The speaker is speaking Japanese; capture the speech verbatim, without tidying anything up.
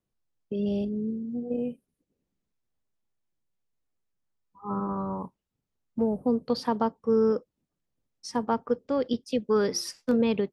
えー、あー、もうほんと砂漠、砂漠と一部住める